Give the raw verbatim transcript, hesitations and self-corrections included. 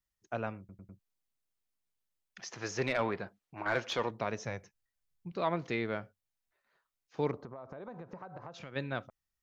قلم. استفزني قوي ده وما عرفتش ارد عليه ساعتها. قمت عملت ايه بقى؟ فرت بقى، تقريبا كان في حد حاش ما بيننا.